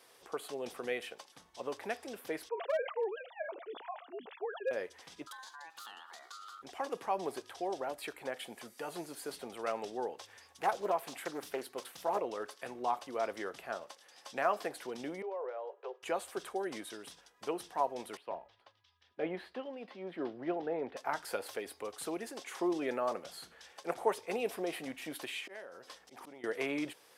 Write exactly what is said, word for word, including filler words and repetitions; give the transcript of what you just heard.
personal information. Although connecting to Facebook, it, and part of the problem was that Tor routes your connection through dozens of systems around the world. That would often trigger Facebook's fraud alerts and lock you out of your account. Now, thanks to a new U R L built just for Tor users, those problems are solved. Now, you still need to use your real name to access Facebook, so it isn't truly anonymous. And of course, any information you choose to share, including your age,